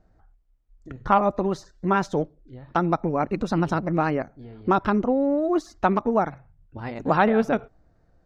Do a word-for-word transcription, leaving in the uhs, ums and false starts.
Yeah. Kalau terus masuk yeah. tanpa keluar itu sangat-sangat berbahaya. Yeah, yeah. Makan terus tanpa keluar. Bahaya. Bahaya Ustaz.